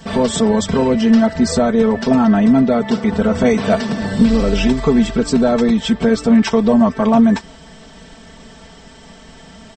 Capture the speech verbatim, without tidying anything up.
Kosovo, sprovođenje Ahtisarijevog plana i mandatu Petera Fejta. Milorad Živković, predsjedavajući predstavničkog doma parlamenta.